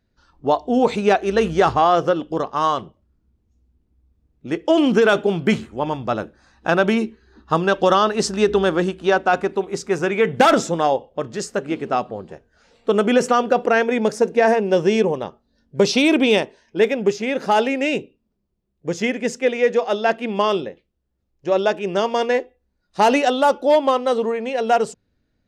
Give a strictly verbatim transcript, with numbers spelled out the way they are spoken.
व ऊहिया इलैया हाज़ल कुरआन लिउन्ज़िरकुम बिही व मन बलग। ए नबी, हमने कुरान इसलिए तुम्हें वही किया ताकि तुम इसके जरिए डर सुनाओ और जिस तक ये किताब पहुंच जाए। तो नबी इस्लाम का प्राइमरी मकसद क्या है? नज़ीर होना। बशीर भी हैं, लेकिन बशीर खाली नहीं। बशीर किसके लिए? जो अल्लाह की मान ले, जो अल्लाह की ना माने। खाली अल्लाह को मानना जरूरी नहीं, अल्लाह रसूल